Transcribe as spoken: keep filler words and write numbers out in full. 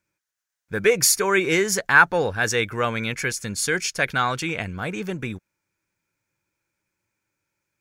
The big story is Apple has a growing interest in search technology and might even be